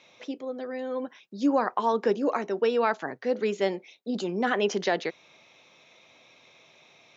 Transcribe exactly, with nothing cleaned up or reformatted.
people in the room. You are all good. You are the way you are for a good reason. You do not need to judge yourself.